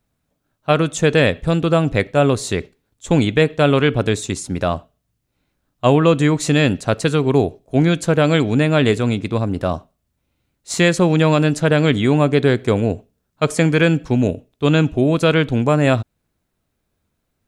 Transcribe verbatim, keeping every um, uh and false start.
하루 최대 편도당 백 달러씩 총 이백 달러를 받을 수 있습니다. 아울러 뉴욕시는 자체적으로 공유 차량을 운행할 예정이기도 합니다. 시에서 운영하는 차량을 이용하게 될 경우 학생들은 부모 또는 보호자를 동반해야 합니다.